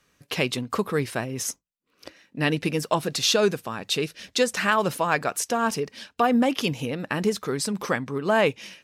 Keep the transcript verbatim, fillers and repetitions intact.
Cajun cookery phase. Nanny Piggins offered to show the fire chief just how the fire got started by making him and his crew some creme brulee.